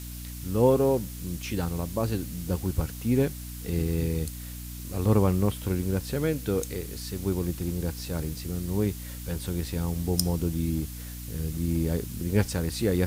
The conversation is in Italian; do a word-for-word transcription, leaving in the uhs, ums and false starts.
loro ci danno la base da cui partire, e a loro va il nostro ringraziamento, e se voi volete ringraziare insieme a noi penso che sia un buon modo di, eh, di ringraziare sia gli